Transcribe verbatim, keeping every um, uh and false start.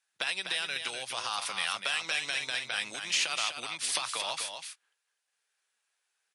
banging down her door for half an hour, bang, bang, bang, bang, bang, wouldn't shut up, wouldn't fuck off.